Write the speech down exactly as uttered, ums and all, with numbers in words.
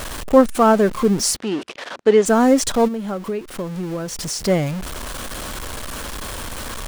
Poor father couldn't speak, but his eyes told me how grateful he was to stay.